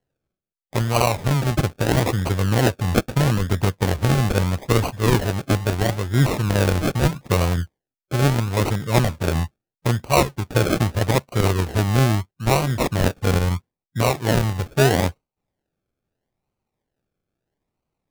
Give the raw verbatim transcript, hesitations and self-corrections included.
There are hundreds of thousands of Americans currently to get their hands on the first version of the revolutionary smartphone. Gordon wasn't one of them, in part because he had upgraded her new, non-smartphone not long before.